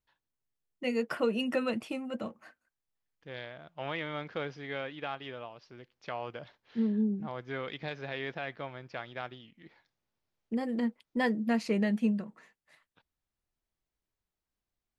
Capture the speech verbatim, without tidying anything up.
那个口音根本听不懂。对，我们有一门课是一个意大利的老师教的，嗯嗯，然后我就一开始还以为他在跟我们讲意大利语。那那那那谁能听懂？